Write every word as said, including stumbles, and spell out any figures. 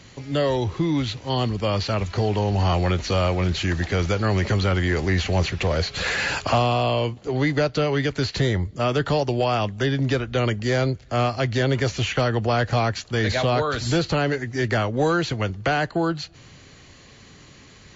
know who's on with us out of cold Omaha when it's uh, when it's you, because that normally comes out of you at least once or twice. Uh, we got uh, we got this team. Uh, they're called the Wild. They didn't get it done again. Uh, again against the Chicago Blackhawks. They, they got sucked. Worse. This time it, it got worse. It went backwards.